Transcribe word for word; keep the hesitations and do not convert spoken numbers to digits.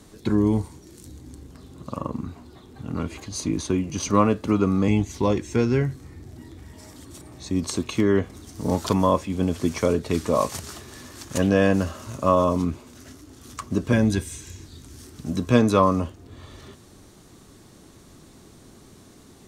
through. Um, I don't know if you can see it. So you just run it through the main flight feather. See, it's secure. It won't come off even if they try to take off. And then um, depends if depends on